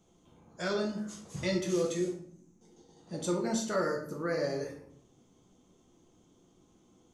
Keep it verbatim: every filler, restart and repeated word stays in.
Allen N two oh two. And so we're going to start our thread